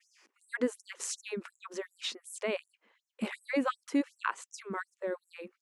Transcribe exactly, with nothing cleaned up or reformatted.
Where does life's stream from observation stay? It hurries off too fast to mark their way